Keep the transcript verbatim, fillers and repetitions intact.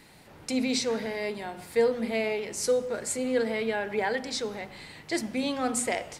TV show है या film है या सोप सीरियल है या रियलिटी शो है, just being on set